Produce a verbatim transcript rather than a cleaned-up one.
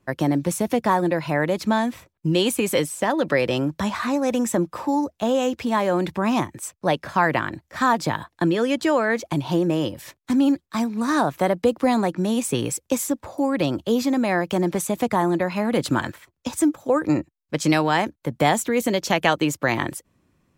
And in Pacific Islander Heritage Month, Macy's is celebrating by highlighting some cool A A P I-owned brands like Cardon, Kaja, Amelia George, and Hey Mave. I mean, I love that a big brand like Macy's is supporting Asian American and Pacific Islander Heritage Month. It's important. But you know what? The best reason to check out these brands